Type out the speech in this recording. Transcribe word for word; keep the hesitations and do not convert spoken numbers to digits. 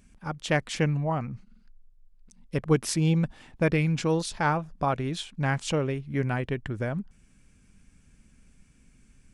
Objection one. It would seem that angels have bodies naturally united to them.